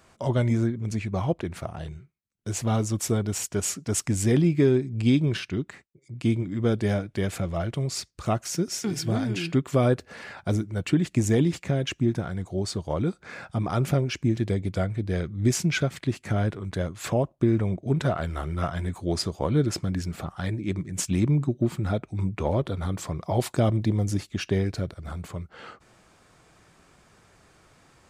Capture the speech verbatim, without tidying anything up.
organisiert man sich überhaupt in Vereinen? Es war sozusagen das, das, das gesellige Gegenstück gegenüber der, der Verwaltungspraxis. Mhm. Es war ein Stück weit, also natürlich Geselligkeit spielte eine große Rolle. Am Anfang spielte der Gedanke der Wissenschaftlichkeit und der Fortbildung untereinander eine große Rolle, dass man diesen Verein eben ins Leben gerufen hat, um dort anhand von Aufgaben, die man sich gestellt hat, anhand von